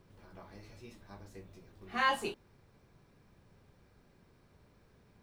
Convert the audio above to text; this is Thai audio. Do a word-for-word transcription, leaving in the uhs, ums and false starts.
ดอกให้แค่ที่สิบห้าเปอร์เซ็นต์จริงครับห้าสิบ